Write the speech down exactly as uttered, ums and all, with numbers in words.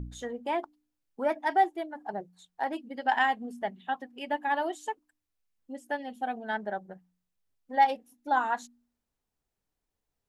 الشركات، ويا اتقبلت يا ما اتقبلتش، اديك بتبقى قاعد مستني حاطط ايدك على وشك مستني الفرج من عند ربنا. لا تطلع عشرة